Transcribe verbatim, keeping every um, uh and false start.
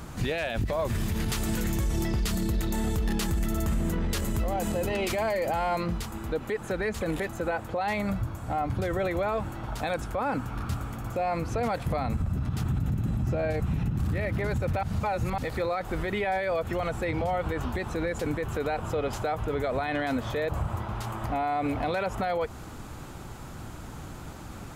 Yeah, fog. Alright, so there you go. Um, the bits of this and bits of that plane um, flew really well, and it's fun. It's um, so much fun. So yeah, give us a thumbs up if you like the video, or if you want to see more of this, bits of this and bits of that sort of stuff that we got laying around the shed. Um, and let us know what